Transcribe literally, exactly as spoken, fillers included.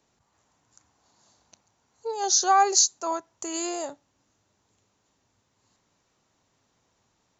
мне жаль что ты